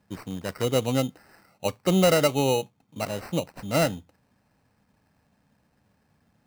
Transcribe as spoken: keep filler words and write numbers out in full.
있습니다. 그러다 보면 어떤 나라라고 말할 수는 없지만